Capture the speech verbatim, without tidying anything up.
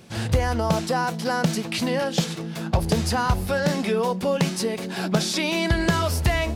Der Nordatlantik knirscht, auf den Tafeln Geopolitik, Maschinen ausdenken.